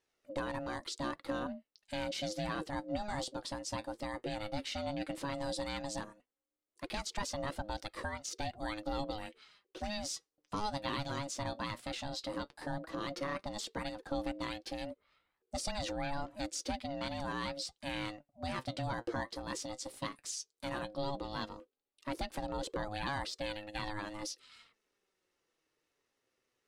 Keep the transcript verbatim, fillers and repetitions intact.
donna marks dot com, and she's the author of numerous books on psychotherapy and addiction, and you can find those on Amazon. I can't stress enough about the current state we're in globally. Please follow the guidelines set out by officials to help curb contact and the spreading of covid nineteen. This thing is real, it's taking many lives, and we have to do our part to lessen its effects, and on a global level. I think for the most part we are standing together on this.